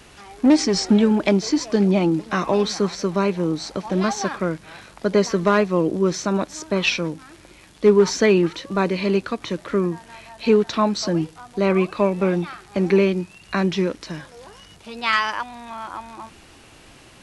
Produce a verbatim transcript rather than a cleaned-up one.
Missus Nhung and Sister Nhang are also survivors of the massacre, but their survival was somewhat special. They were saved by the helicopter crew, Hugh Thompson, Larry Colburn, and Glenn Andreotta.